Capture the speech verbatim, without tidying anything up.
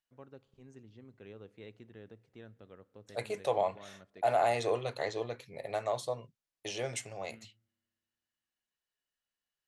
برضك ينزل الجيم كرياضة، في أكيد رياضات كتير أنت جربتها تقريبا اكيد زي طبعا. السباحة على ما انا أفتكر. عايز اقول لك عايز اقول لك ان إن انا اصلا الجيم مش من مم. هواياتي.